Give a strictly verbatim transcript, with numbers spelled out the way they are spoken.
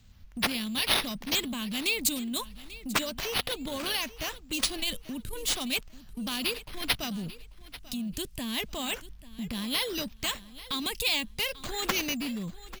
যে আমার স্বপ্নের বাগানের জন্য যথেষ্ট বড় একটা পিছনের উঠোন সমেত বাড়ির খোঁজ পাবো, কিন্তু তারপর দালাল লোকটা আমাকে একটার খোঁজ এনে দিল।